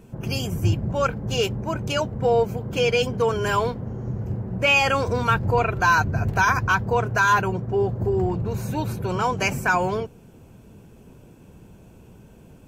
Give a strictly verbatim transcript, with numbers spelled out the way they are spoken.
Crise, por quê? Porque o povo, querendo ou não, deram uma acordada, tá? Acordaram um pouco do susto, não dessa onda.